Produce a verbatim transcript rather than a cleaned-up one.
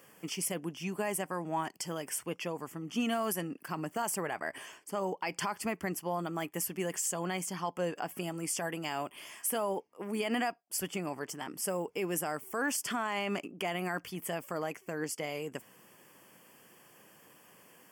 And she said, would you guys ever want to like switch over from Geno's and come with us or whatever? So I talked to my principal and I'm like, this would be like so nice to help a, a family starting out. So we ended up switching over to them. So it was our first time getting our pizza for like Thursday. The